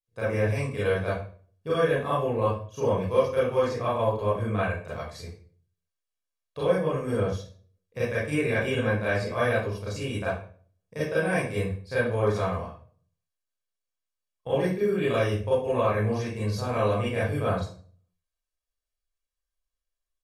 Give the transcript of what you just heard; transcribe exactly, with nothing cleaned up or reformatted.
henkilöitä, joiden avulla Suomi Gospel voisi avautua ymmärrettäväksi. Toivon myös, että kirja ilmentäisi ajatusta siitä, että näinkin sen voi sanoa. Oli tyylilaji populaarimusiikin saralla mikä hyvänsä.